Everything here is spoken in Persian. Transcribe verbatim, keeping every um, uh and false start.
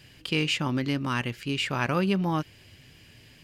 که شامل معرفی شعرای ما